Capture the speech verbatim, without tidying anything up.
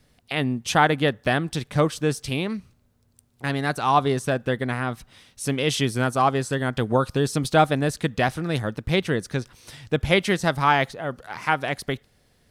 and try to get them to coach this team, I mean, that's obvious that they're going to have some issues, and that's obvious they're going to have to work through some stuff, and this could definitely hurt the Patriots because the Patriots have high ex- have expectations